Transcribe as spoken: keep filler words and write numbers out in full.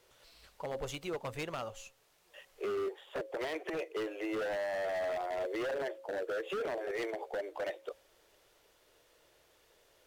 como positivos confirmados. Exactamente, el día viernes, como te decía, nos debimos con, con esto.